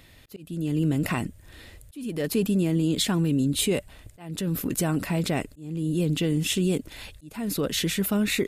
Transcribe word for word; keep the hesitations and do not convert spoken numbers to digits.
最低年龄门槛。具体的最低年龄尚未明确，但政府将开展年龄验证试验，以探索实施方式